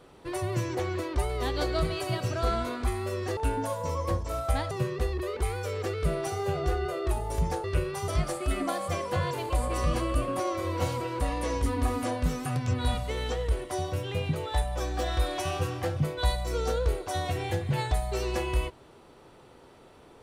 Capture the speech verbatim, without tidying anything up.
Nanogo Media Pro. Merci Mas Setan mimisin.